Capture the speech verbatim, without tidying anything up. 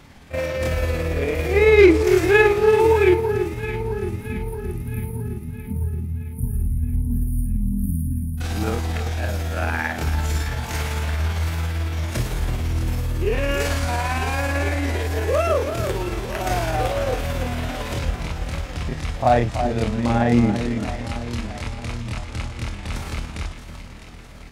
This place is amazing.